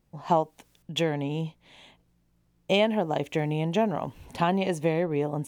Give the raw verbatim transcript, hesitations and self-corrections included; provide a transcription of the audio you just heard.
health journey and her life journey in general. Tanya is very real and